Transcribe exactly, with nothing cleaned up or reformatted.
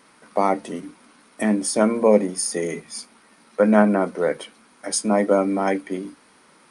party and somebody says, "Banana bread," a sniper might be